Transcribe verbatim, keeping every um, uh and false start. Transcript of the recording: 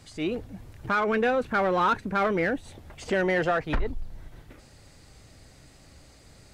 Seat, power windows, power locks, and power mirrors. Exterior mirrors are heated.